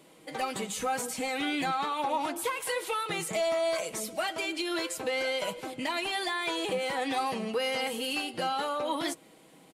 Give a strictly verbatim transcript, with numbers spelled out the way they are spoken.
Don't you trust him? No. Texting from his ex, what did you expect? Now you're lying here knowing where he goes.